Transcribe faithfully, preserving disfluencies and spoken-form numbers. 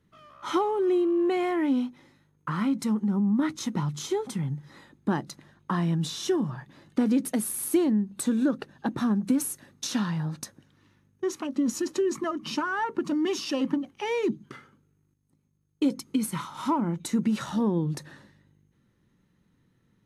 Holy Mary! I don't know much about children, but I am sure that it's a sin to look upon this child. This, my dear sister, is no child, but a misshapen ape. It is a horror to behold.